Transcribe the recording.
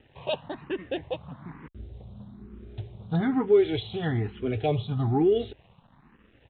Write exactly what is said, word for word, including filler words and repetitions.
The Hoover boys are serious when it comes to the rules.